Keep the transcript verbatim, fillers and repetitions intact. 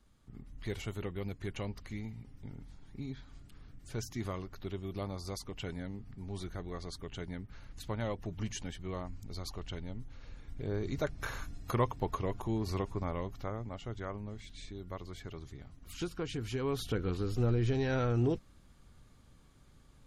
pierwsze wyrobione pieczątki i festiwal, który był dla nas zaskoczeniem, muzyka była zaskoczeniem, wspaniała publiczność była zaskoczeniem i tak krok po kroku, z roku na rok ta nasza działalność bardzo się rozwija. Wszystko się wzięło z czego? Ze znalezienia nut?